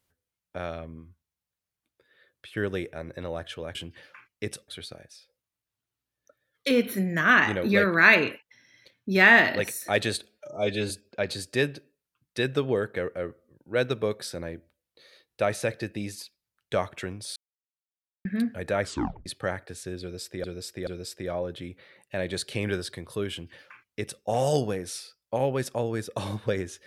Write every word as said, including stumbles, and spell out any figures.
um, purely an intellectual action. It's exercise. It's not. You know, You're like, right. Yes. Like I just, I just, I just did, did the work. I, I read the books and I dissected these doctrines. Mm-hmm. I dissected these practices or this the or this the or this theology, and I just came to this conclusion. It's always, always, always, always